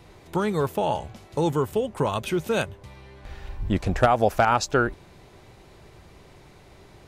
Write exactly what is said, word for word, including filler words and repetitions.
spring or fall, over full crops or thin. You can travel faster.